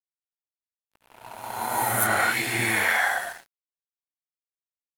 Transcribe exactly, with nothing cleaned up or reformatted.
Over here.